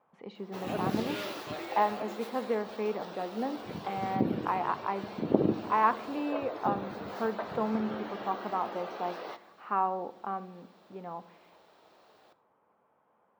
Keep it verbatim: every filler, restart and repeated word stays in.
issues in their family, and it's because they're afraid of judgment. And I I, I actually um, heard so many people talk about this, like how um, you know